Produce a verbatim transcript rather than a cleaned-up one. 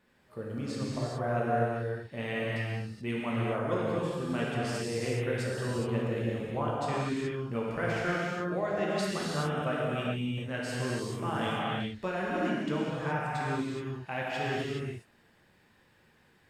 according to amusement park rather, and they want to go on roller coasters, they might just say, hey Chris, I totally get that you don't want to, no pressure, or they just might not invite me, and that's totally fine. But I really don't have to actually